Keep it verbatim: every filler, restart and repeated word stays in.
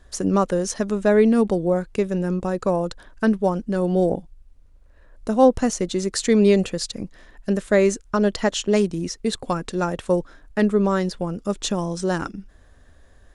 and mothers have a very noble work given them by God and want no more. The whole passage is extremely interesting, and the phrase unattached ladies is quite delightful and reminds one of Charles Lamb.